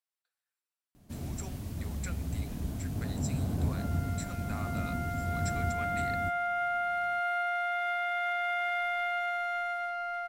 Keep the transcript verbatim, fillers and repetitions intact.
途中由正定至北京一段乘搭了火车专列。